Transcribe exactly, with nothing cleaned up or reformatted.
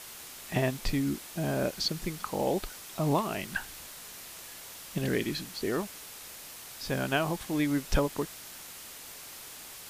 and to uh, something called a line in a radius of zero. So now hopefully we've teleported